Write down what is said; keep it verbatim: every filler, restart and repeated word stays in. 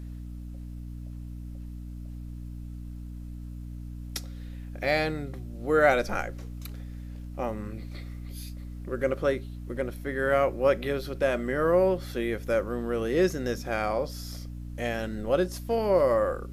And we're out of time. Um, we're gonna play. We're gonna figure out what gives with that mural. See if that room really is in this house and what it's for.